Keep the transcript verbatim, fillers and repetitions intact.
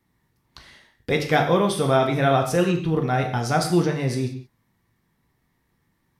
Peťka Orosová vyhrala celý turnaj a zaslúžene získala